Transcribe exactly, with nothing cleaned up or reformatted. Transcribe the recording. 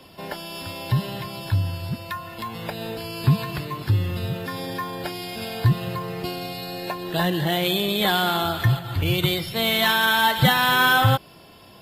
कन्हैया फिर से आ जाओ।